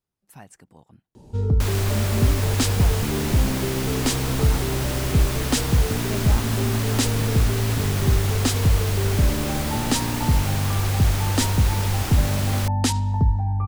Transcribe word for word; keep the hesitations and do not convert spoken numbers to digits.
Pfalz geboren.